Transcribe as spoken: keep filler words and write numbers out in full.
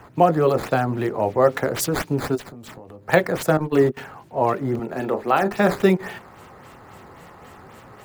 module assembly or worker assistance systems for the pack assembly or even end-of-line testing.